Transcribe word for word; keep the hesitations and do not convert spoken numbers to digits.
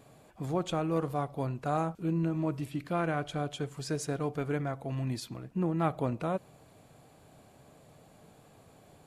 vocea lor va conta în modificarea a ceea ce fusese rău pe vremea comunismului. Nu, n-a contat.